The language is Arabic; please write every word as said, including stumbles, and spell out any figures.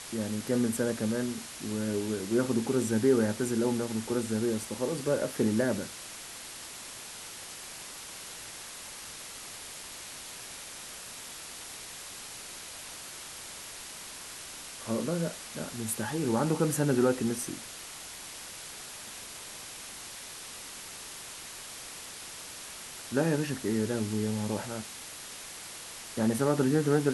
يعني يكمل سنة كمان و... و... وياخد الكرة الذهبية ويعتزل أول ما ياخد الكرة الذهبية، أصل خلاص بقى قفل اللعبة. خلاص لا لا لا مستحيل. وعنده كام سنة دلوقتي ميسي؟ لا يا باشا، ايه؟ لا يا نهار احنا يعني سبعة وتلاتين تمانية وتلاتين